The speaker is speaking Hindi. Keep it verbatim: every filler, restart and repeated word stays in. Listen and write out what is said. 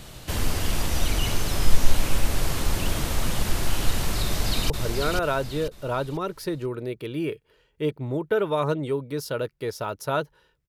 हरियाणा राज्य राजमार्ग से जोड़ने के लिए एक मोटर वाहन योग्य सड़क के साथ साथ